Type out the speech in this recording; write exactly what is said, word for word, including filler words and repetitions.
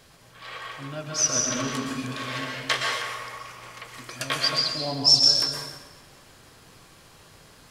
And never said it wouldn't be okay. Okay, it's just one step.